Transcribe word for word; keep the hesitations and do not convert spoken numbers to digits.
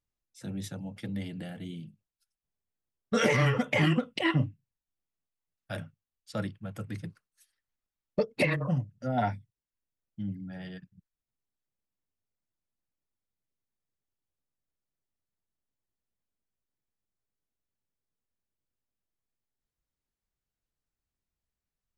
sebisa mungkin dihindari. Ayo, sorry, batuk dikit. Ah, hmm, ya, ya.